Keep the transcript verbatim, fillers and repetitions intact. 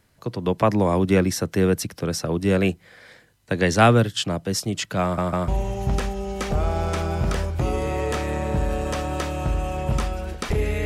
ako to dopadlo a udiali sa tie veci, ktoré sa udiali, tak aj záverečná pesnička.